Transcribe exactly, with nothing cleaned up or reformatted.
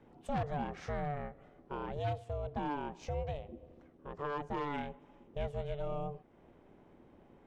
作者是啊耶稣的兄弟啊，他在耶稣基督